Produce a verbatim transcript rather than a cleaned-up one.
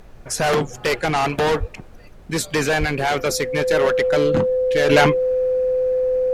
have taken on board this design and have the signature vertical tail lamp